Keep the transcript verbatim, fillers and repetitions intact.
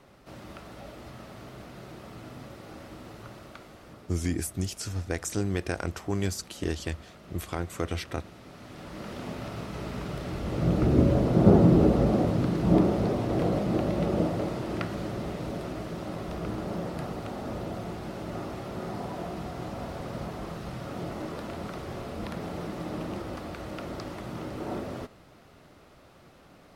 Sie ist nicht zu verwechseln mit der Antoniuskirche im Frankfurter Stadtteil.